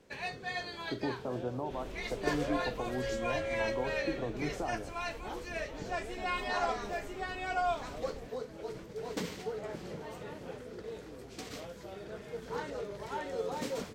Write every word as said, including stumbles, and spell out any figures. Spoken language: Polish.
Przypuszczam, że Nowak przepędził popołudnie na gości w rozmyślaniu.